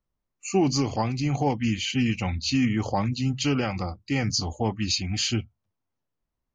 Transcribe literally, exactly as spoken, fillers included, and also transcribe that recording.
数字黄金货币是一种基于黄金质量的电子货币形式。